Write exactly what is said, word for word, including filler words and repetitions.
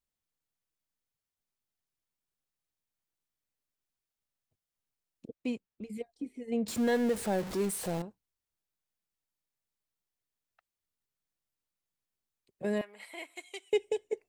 Bi- Bizimki sizinkinden de farklıysa önemli.